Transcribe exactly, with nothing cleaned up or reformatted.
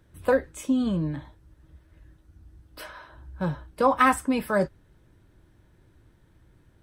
thirteen. Don't ask me for a